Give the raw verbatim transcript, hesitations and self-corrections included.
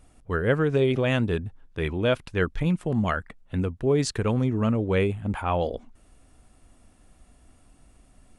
Wherever they landed, they left their painful mark, and the boys could only run away and howl.